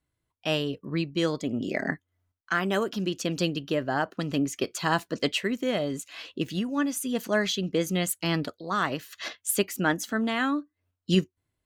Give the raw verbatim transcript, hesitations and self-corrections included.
a rebuilding year. I know it can be tempting to give up when things get tough, but the truth is, if you want to see a flourishing business and life six months from now, you've